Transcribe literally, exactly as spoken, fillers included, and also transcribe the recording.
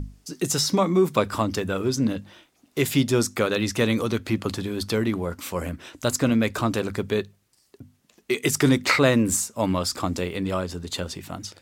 It's a smart move by Conte, though, isn't it? If he does go, that he's getting other people to do his dirty work for him. That's going to make Conte look a bit... It's going to cleanse almost Conte in the eyes of the Chelsea fans.